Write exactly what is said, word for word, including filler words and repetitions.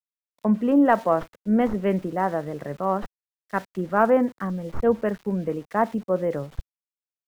omplint la post més ventilada del rebost, captivaven amb el seu perfum delicat i poderós.